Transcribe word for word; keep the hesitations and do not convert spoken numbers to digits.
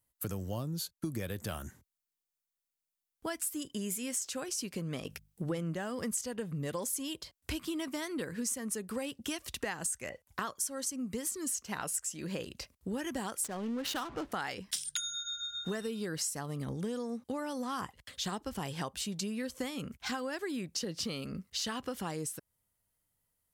for the ones who get it done. What's the easiest choice you can make? Window instead of middle seat? Picking a vendor who sends a great gift basket? Outsourcing business tasks you hate? What about selling with Shopify? Whether you're selling a little or a lot, Shopify helps you do your thing, however you cha-ching. Shopify is the